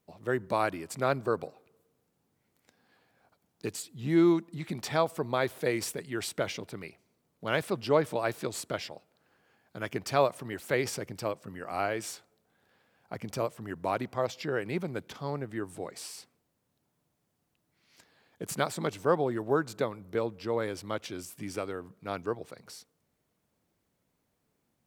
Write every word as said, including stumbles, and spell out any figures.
very body. It's nonverbal. It's you, you can tell from my face that you're special to me. When I feel joyful, I feel special. And I can tell it from your face, I can tell it from your eyes, I can tell it from your body posture, and even the tone of your voice. It's not so much verbal. Your words don't build joy as much as these other nonverbal things.